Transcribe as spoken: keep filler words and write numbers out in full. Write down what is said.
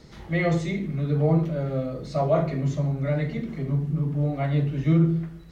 Mais aussi, nous devons euh, savoir que nous sommes un grand équipe, que nous, nous pouvons gagner toujours